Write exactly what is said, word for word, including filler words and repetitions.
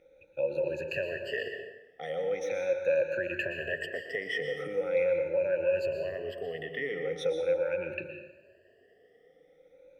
I was always a Keller kid. I always had that predetermined expectation of who I am and what I was and what I was going to do, and so whenever I moved to